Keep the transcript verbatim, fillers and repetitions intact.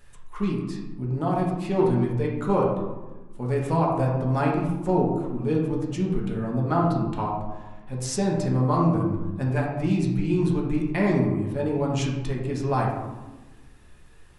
Crete would not have killed him if they could, for they thought that the mighty folk who lived with Jupiter on the mountain top had sent him among them, and that these beings would be angry if anyone should take his life.